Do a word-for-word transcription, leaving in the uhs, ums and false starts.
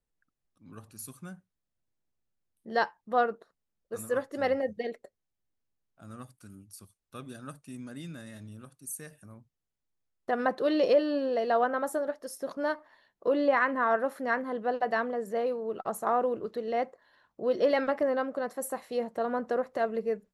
رحت السخنة. لا برضو. انا بس رحت رحت ال... مارينا الدلتا. انا رحت السخنة. طب يعني رحت مارينا، يعني رحت الساحل اهو. طب ما تقولي ايه ال- لو انا مثلا رحت السخنة، قولي عنها، عرفني عنها، البلد عاملة ازاي والاسعار والاوتيلات وايه الاماكن اللي انا ممكن اتفسح فيها طالما انت رحت قبل كده.